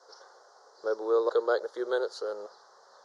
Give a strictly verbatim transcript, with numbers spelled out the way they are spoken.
Maybe we'll come back in a few minutes and